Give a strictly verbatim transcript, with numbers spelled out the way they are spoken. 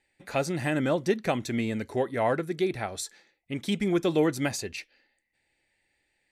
cousin Hanamel did come to me in the courtyard of the gatehouse, in keeping with the Lord's message.